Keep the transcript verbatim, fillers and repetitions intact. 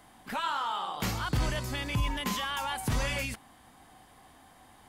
Call! I put a penny in the jar, I swear he's